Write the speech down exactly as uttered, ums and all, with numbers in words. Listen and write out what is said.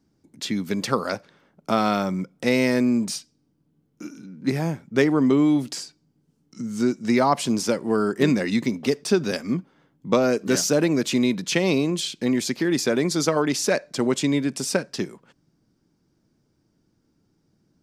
to Ventura. Um, and yeah, they removed the the options that were in there. You can get to them, but the yeah. setting that you need to change in your security settings is already set to what you needed to set to.